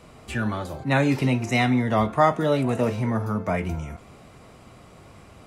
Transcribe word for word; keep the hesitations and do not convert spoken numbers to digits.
to your muzzle. Now you can examine your dog properly without him or her biting you.